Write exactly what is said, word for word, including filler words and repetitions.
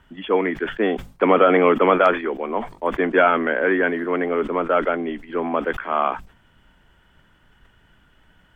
ဒီရှုံးနေတစ်ဆင့်တမန်တော်နိုင်ငံတော်တမန်တော်စီရောပေါ့နော်ဟောတင်ပြရမယ်အဲ့ဒီကနေပြီးတော့နိုင်ငံတော်တမန်တော်ကနေပြီးတော့မှတခါ